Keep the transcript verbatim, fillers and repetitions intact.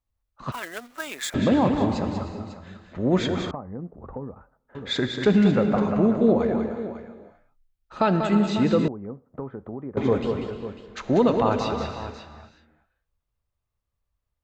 汉人为什么要投降？不是汉人骨头软，是真的打不过呀。汉军旗的露营都是独立的个体，除了八旗外。